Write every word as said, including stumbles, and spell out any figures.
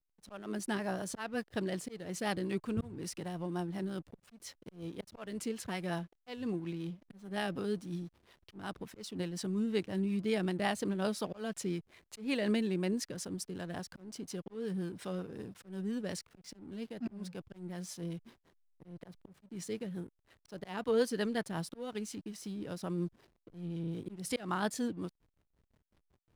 Jeg tror, når man snakker cyberkriminalitet, og især den økonomiske, der hvor man vil have noget profit, øh, jeg tror, den tiltrækker alle mulige. Altså, der er både de, de meget professionelle, som udvikler nye idéer, men der er simpelthen også roller til, til helt almindelige mennesker, som stiller deres konti til rådighed for, øh, for noget hvidvask, for eksempel, ikke? At nogen skal bringe deres, øh, deres profit i sikkerhed. Så der er både til dem, der tager store risici, og som øh, investerer meget tid,